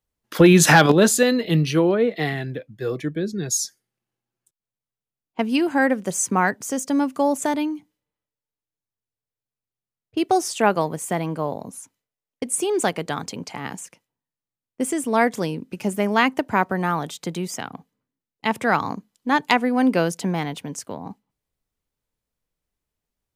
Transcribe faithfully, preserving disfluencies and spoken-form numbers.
Please have a listen, enjoy, and build your business. Have you heard of the SMART system of goal setting? People struggle with setting goals. It seems like a daunting task. This is largely because they lack the proper knowledge to do so. After all, not everyone goes to management school.